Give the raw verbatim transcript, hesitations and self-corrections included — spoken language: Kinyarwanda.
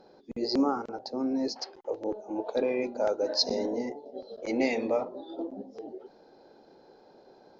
Bizimana Theoneste avuka mu Karere ka Gakenke i Nemba